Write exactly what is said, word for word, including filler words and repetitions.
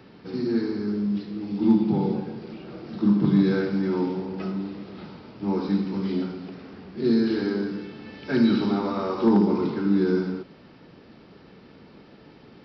Un gruppo, il gruppo di Ennio, Nuova Sinfonia. E Ennio suonava la tromba perché lui è